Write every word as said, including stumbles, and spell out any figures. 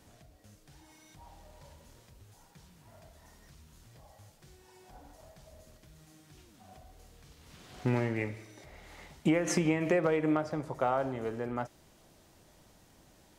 Muy bien. Y el siguiente va a ir más enfocado al nivel del máster.